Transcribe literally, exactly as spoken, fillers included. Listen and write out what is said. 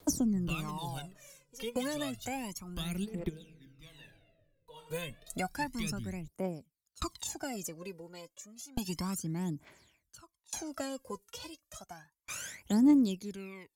했었는데요. 공연할 때 정말 그 역할 분석을 할 때 척추가 이제 우리 몸의 중심이기도 하지만 척추가 곧 캐릭터다 라는 얘기를